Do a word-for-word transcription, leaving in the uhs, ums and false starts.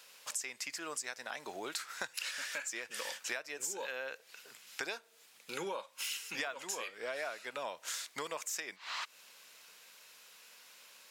zehn Titel und sie hat ihn eingeholt. sie, sie hat jetzt... Äh, bitte? Nur. Ja, nur. zehn. Ja, ja, genau. Nur noch zehn.